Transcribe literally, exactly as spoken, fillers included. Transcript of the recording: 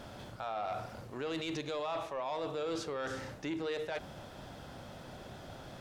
uh, really need to go up for all of those who are deeply affected.